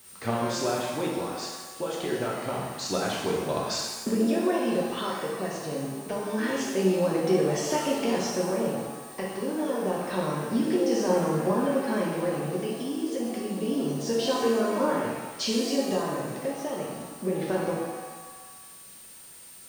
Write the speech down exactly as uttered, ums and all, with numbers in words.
com slash weight loss. PlushCare.com slash weight loss. When you're ready to pop the question, the last thing you want to do is second guess the ring. At Blue Nile dot com, you can design a one-of-a-kind ring with the ease and convenience of shopping online. Choose your diamond and setting. When you find the